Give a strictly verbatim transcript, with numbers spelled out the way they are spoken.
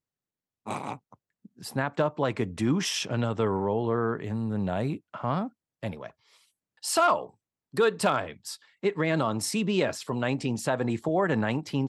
Snapped up like a douche, another roller in the night, huh? Anyway, so Good Times. It ran on C B S from nineteen seventy-four to nineteen